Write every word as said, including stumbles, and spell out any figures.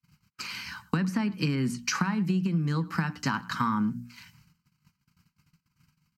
Website is try vegan meal prep dot com.